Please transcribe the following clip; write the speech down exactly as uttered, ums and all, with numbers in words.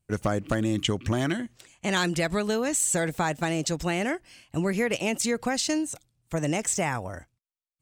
Certified Financial Planner. And I'm Deborah Lewis, Certified Financial Planner, and we're here to answer your questions for the next hour.